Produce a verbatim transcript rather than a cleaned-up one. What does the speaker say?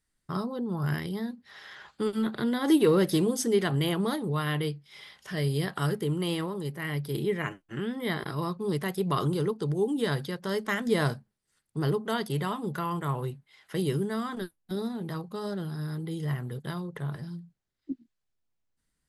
ở bên ngoài á, nó, nó ví dụ là chị muốn xin đi làm nail mới qua đi, thì á, ở tiệm nail á, người ta chỉ rảnh, ờ, người ta chỉ bận vào lúc từ bốn giờ cho tới tám giờ, mà lúc đó chị đón một con rồi, phải giữ nó nữa, đâu có là đi làm được đâu trời ơi.